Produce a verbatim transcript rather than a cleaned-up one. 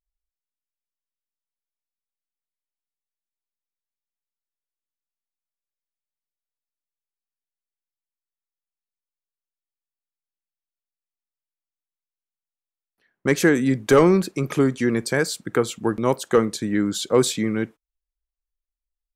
Make sure you don't include unit tests because we're not going to use O C unit